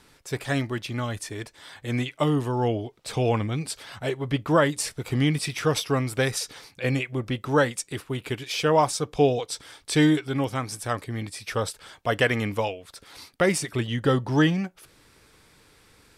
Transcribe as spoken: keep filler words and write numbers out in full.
to Cambridge United in the overall tournament. It would be great. The Community Trust runs this, and it would be great if we could show our support to the Northampton Town Community Trust by getting involved. Basically, you go green